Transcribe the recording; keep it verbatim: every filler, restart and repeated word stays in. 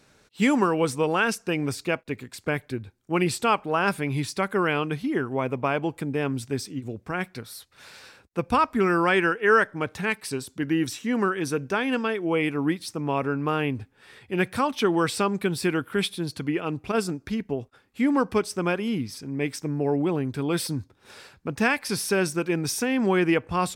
Humor was the last thing the skeptic expected. When he stopped laughing, he stuck around to hear why the Bible condemns this evil practice. The popular writer Eric Metaxas believes humor is a dynamite way to reach the modern mind. In a culture where some consider Christians to be unpleasant people, humor puts them at ease and makes them more willing to listen. Metaxas says that in the same way the Apostle